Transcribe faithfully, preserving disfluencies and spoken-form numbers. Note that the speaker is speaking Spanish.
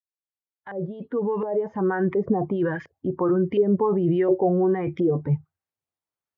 Allí tuvo varias amantes nativas y por un tiempo vivió con una etíope.